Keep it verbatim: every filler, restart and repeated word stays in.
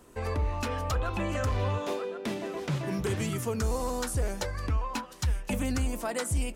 Baby, if you know, sir, even if I dey sick,